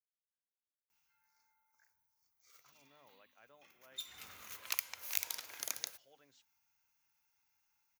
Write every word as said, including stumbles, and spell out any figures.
I don't know. Like I don't like holding.